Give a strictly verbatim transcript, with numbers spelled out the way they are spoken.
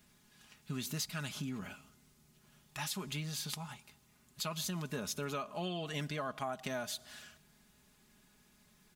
who is this kind of hero. That's what Jesus is like. So I'll just end with this. There's an old N P R podcast